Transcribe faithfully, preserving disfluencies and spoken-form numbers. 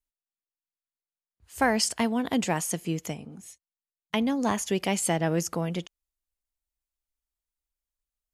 First, I want to address a few things. I know last week I said I was going to